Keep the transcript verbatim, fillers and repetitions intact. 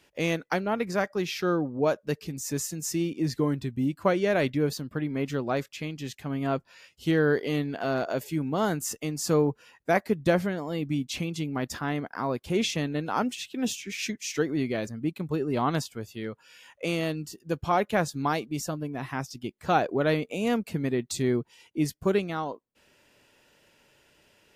And I'm not exactly sure what the consistency is going to be quite yet. I do have some pretty major life changes coming up here in uh, a few months. And so that could definitely be changing my time allocation. And I'm just going to sh- shoot straight with you guys and be completely honest with you. And the podcast might be something that has to get cut. What I am committed to is putting out